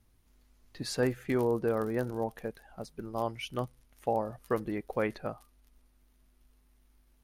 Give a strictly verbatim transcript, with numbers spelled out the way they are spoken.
To save fuel, the Ariane rocket has been launched not far from the equator.